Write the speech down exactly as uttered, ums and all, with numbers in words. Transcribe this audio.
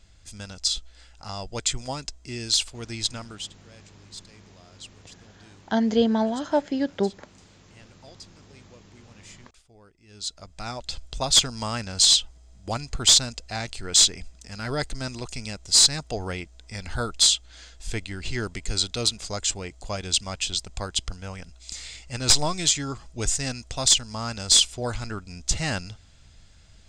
minutes. Uh, what you want is for these numbers to gradually stabilize, which they'll do. Андрей Малахов, YouTube. And ultimately what we want to shoot for is about plus or minus one percent accuracy. And I recommend looking at the sample rate in hertz figure here because it doesn't fluctuate quite as much as the parts per million. And as long as you're within plus or minus four hundred ten,